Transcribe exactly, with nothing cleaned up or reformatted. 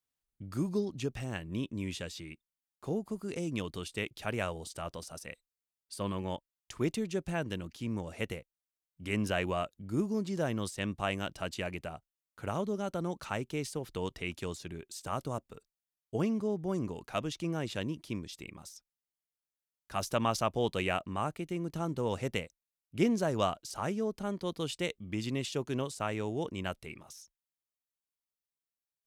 Google Japan に入社し、広告営業としてキャリアをスタートさせ、その後、Twitter Japan での勤務を経て、現在は Google 時代の先輩が立ち上げたクラウド型の会計ソフトを提供するスタートアップ、オインゴボインゴ株式会社に勤務しています。カスタマーサポートやマーケティング担当を経て、現在は採用担当としてビジネス職の採用を担っています。